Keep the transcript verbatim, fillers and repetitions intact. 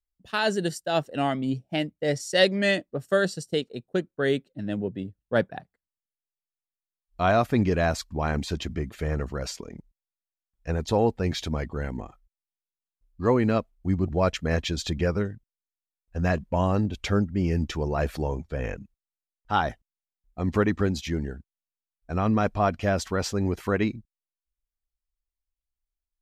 positive stuff in our Mi Gente segment. But first, let's take a quick break, and then we'll be right back. I often get asked why I'm such a big fan of wrestling, and it's all thanks to my grandma. Growing up, we would watch matches together, and that bond turned me into a lifelong fan. Hi, I'm Freddie Prinze Junior, and on my podcast, Wrestling with Freddie,